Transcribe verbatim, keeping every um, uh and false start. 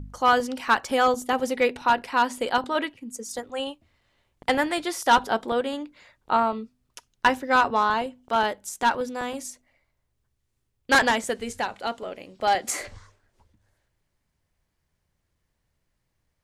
Claws and Cattails. That was a great podcast. They uploaded consistently, and then they just stopped uploading. Um, I forgot why, but that was nice. Not nice that they stopped uploading, but